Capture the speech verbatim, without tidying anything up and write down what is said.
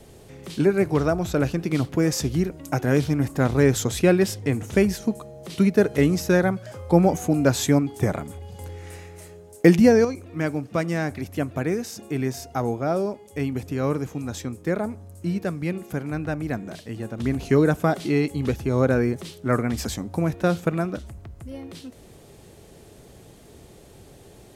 Les recordamos a la gente que nos puede seguir a través de nuestras redes sociales en Facebook, Twitter e Instagram como Fundación Terram. El día de hoy me acompaña Cristian Paredes, él es abogado e investigador de Fundación Terram, y también Fernanda Miranda, ella también geógrafa e investigadora de la organización. ¿Cómo estás, Fernanda? Bien.